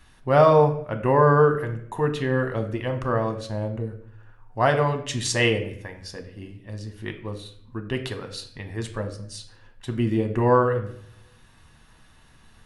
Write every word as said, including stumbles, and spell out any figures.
Well, adorer and courtier of the Emperor Alexander, why don't you say anything, said he, as if it was ridiculous in his presence to be the adorer and